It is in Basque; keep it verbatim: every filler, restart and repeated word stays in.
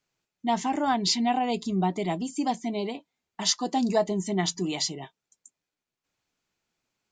Nafarroan senarrarekin batera bizi bazen ere, askotan joaten zen Asturiasera.